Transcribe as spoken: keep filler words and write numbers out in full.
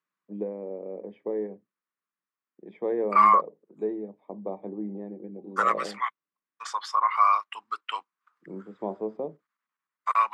لا شوية شوية يعني اه بقى ليا في حبة حلوين يعني من انا ال بسمع صلصة بصراحة، توب التوب. بتسمع صوصة؟ اه